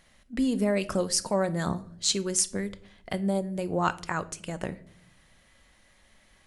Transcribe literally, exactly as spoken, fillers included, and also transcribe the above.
"Be very close, Coronel," she whispered, and then they walked out together.